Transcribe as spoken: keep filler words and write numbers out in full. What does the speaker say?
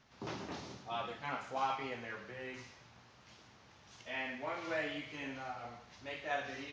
Uh, they're kind of floppy and they're big. And one way you can uh, make that a bit easier